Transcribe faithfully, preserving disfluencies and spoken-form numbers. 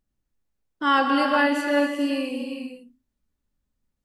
हाँ, अगली बार से कि